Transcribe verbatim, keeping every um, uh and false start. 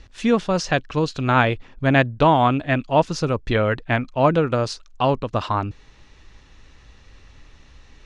Few of us had closed an eye when at dawn an officer appeared and ordered us out of the Han.